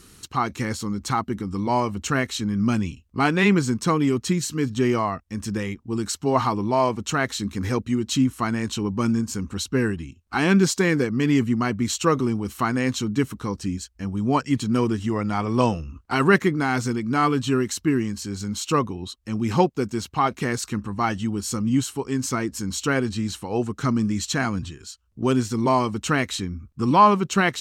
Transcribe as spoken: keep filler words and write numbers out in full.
podcast on the topic of the law of attraction and money. My name is Antonio T. Smith, J R, and today we'll explore how the law of attraction can help you achieve financial abundance and prosperity. I understand that many of you might be struggling with financial difficulties, and we want you to know that you are not alone. I recognize and acknowledge your experiences and struggles, and we hope that this podcast can provide you with some useful insights and strategies for overcoming these challenges. What is the law of attraction? The law of attraction